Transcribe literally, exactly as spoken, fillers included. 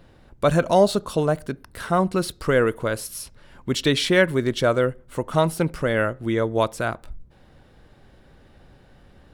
but had also collected countless prayer requests, which they shared with each other for constant prayer via WhatsApp.